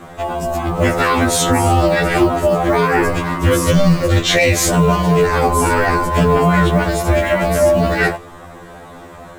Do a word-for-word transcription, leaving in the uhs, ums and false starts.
Without a strong and helpful crowd, you're doomed to chase alone out loud. The noise runs through your